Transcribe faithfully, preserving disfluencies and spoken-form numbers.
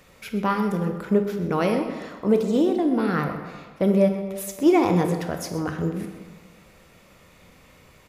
waren, sondern knüpfen neue. Und mit jedem Mal, wenn wir das wieder in einer Situation machen,